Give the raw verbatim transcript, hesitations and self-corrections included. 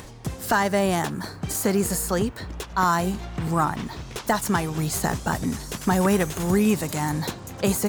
five a.m. City's asleep. I run. That's my reset button. My way to breathe again. ASICS